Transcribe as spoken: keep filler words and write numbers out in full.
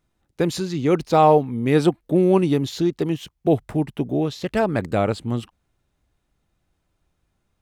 تٔمۍ سٕنٛز یٔڈ ژاو میزُک کوٗن ییٚمہِ سۭتۍ تٔمِس پوٚہ پھوٚٹ تہٕ گوٚو سٮ۪ٹھاہ مٮ۪قدارس منٛز